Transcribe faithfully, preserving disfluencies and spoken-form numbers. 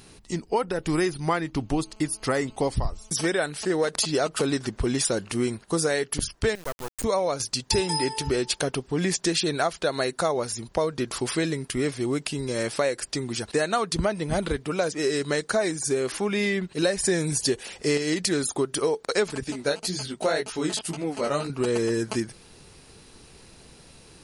in order to raise money to boost its drying coffers. It's very unfair what actually the police are doing, because I had to spend about two hours detained at Chikato police station after my car was impounded for failing to have a working uh, fire extinguisher. They are now demanding one hundred dollars. Uh, my car is uh, fully licensed. Uh, it has got uh, everything that is required for it to move around uh, the